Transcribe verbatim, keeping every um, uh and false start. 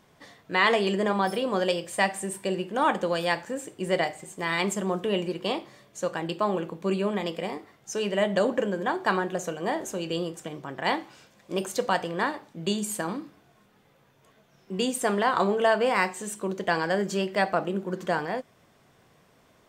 மேலே எழுதின மாதிரி முதல்ல எக்ஸ் ஆக்சிஸ்க்கு எழுதிக்கணும், அடுத்து ஒய் ஆக்சிஸ், இசட் ஆக்சிஸ். நான் ஆன்சர் மட்டும் எழுதியிருக்கேன். ஸோ கண்டிப்பாக உங்களுக்கு புரியும்னு நினைக்கிறேன். ஸோ இதில் டவுட் இருந்ததுன்னா கமெண்ட்டில் சொல்லுங்கள். ஸோ இதையும் எக்ஸ்பிளைன் பண்ணுறேன். நெக்ஸ்ட்டு பார்த்தீங்கன்னா டிசம். டிசம்மில் அவங்களாவே ஆக்சிஸ் கொடுத்துட்டாங்க, அதாவது ஜே கேப் அப்படின்னு கொடுத்துட்டாங்க.